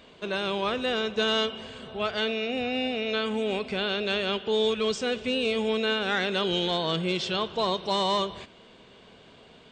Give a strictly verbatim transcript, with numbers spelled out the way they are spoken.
لا ولدا وأنه كان يقول سفيهنا على الله شططا